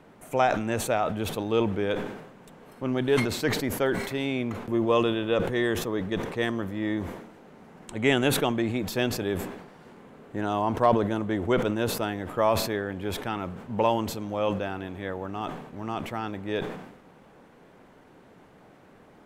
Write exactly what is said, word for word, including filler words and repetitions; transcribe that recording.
flatten this out just a little bit. When we did the sixty thirteen, we welded it up here so we could get the camera view. Again, this is going to be heat sensitive. You know, I'm probably going to be whipping this thing across here and just kind of blowing some weld down in here. We're not, we're not trying to get